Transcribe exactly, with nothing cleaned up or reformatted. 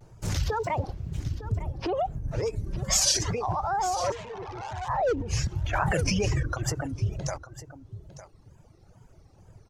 Sobray. Sobray. अरे क्या करती है? कम से कम कम से कम